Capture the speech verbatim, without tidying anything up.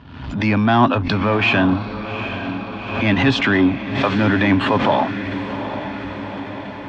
the amount of devotion in history of Notre Dame football.